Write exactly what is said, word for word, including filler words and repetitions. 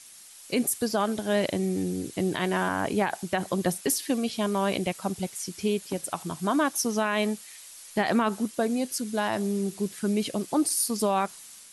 insbesondere in, in einer, ja, das, und das ist für mich ja neu, in der Komplexität jetzt auch noch Mama zu sein, da immer gut bei mir zu bleiben, gut für mich und uns zu sorgen.